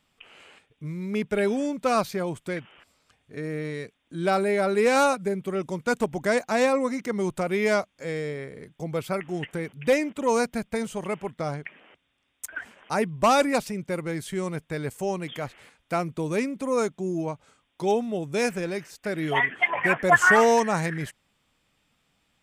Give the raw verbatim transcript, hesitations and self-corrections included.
Mi pregunta hacia usted, eh, la legalidad dentro del contexto, porque hay, hay algo aquí que me gustaría eh, conversar con usted. Dentro de este extenso reportaje hay varias intervenciones telefónicas, tanto dentro de Cuba como desde el exterior, de personas, emisoras,